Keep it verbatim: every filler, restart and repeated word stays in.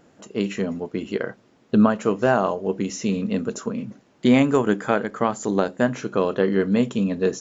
The atrium will be here. The mitral valve will be seen in between. The angle to cut across the left ventricle that you're making in this